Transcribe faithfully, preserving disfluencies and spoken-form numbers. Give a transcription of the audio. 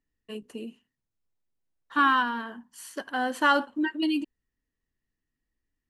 गई थी। हाँ स- अ, साउथ में भी नहीं।